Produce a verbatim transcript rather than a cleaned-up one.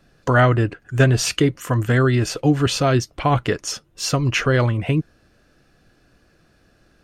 sprouted, then escaped from various oversized pockets, some trailing hank.